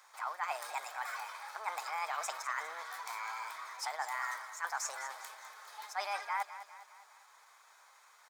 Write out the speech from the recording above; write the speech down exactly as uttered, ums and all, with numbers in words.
狗都係印尼過嚟嘅，咁印尼咧就好盛產誒、呃、水栗啊、三索線啊，所以咧而家。